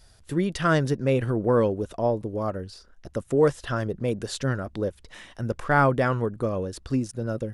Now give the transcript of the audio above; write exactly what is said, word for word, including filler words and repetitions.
Three times it made her whirl with all the waters. At the fourth time it made the stern uplift, and the prow downward go, as pleased another.